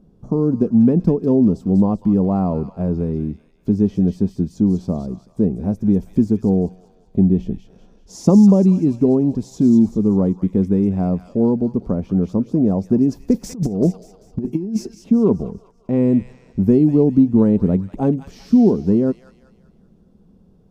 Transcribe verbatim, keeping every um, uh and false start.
heard that mental illness will not be allowed as a physician-assisted suicide thing. It has to be a physical condition. Somebody is going to sue for the right because they have horrible depression or something else that is fixable, that is curable, and they will be granted. I, I'm sure they are